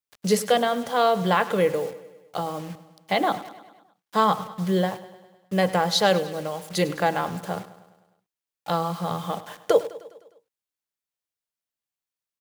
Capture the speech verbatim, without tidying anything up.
जिसका नाम था ब्लैक विडो, है ना? हाँ, ब्लैक नताशा रोमानॉफ जिनका नाम था। आ, हाँ हाँ तो